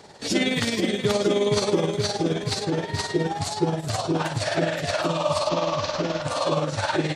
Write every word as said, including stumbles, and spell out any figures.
Shiri Doro